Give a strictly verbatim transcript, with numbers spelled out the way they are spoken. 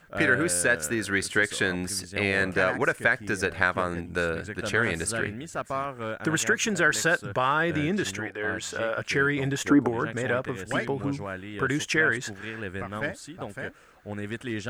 Peter, who sets these restrictions, and uh, what effect does it have on the, the cherry industry? The restrictions are set by the industry. There's uh, a cherry industry board made up of people who produce cherries.